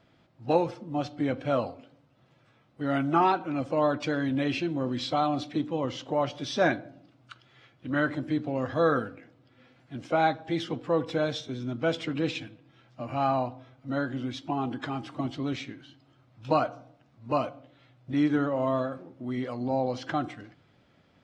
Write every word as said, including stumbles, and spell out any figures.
Both must be upheld. We are not an authoritarian nation where we silence people or squash dissent. The American people are heard. In fact, peaceful protest is in the best tradition of how Americans respond to consequential issues. But, but, neither are we a lawless country.